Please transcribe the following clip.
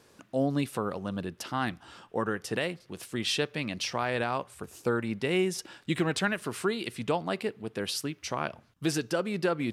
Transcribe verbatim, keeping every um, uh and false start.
only for a limited time. Order it today with free shipping and try it out for thirty days. You can return it for free if you don't like it with their sleep trial. Visit w w w